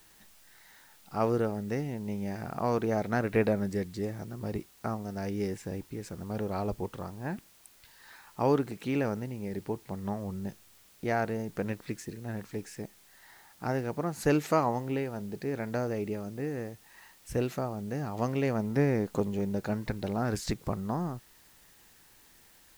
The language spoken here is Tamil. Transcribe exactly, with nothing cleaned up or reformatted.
அவரை வந்து நீங்கள் அவர் யாருன்னா ரிட்டையர்டான ஜட்ஜு அந்த மாதிரி அவங்க அந்த ஐஏஎஸ் ஐபிஎஸ் அந்த மாதிரி ஒரு ஆளை போட்டுருவாங்க. அவருக்கு கீழே வந்து நீங்கள் ரிப்போர்ட் பண்ணோம் ஒன்று. யார் இப்போ நெட்ஃப்ளிக்ஸ் இருக்குன்னா நெட்ஃப்ளிக்ஸு. அதுக்கப்புறம் செல்ஃபாக அவங்களே வந்துட்டு ரெண்டாவது ஐடியா வந்து செல்ஃபாக வந்து அவங்களே வந்து கொஞ்சம் இந்த கண்டென்ட்டெல்லாம் ரெஸ்ட்ரிக்ட் பண்ணோம்.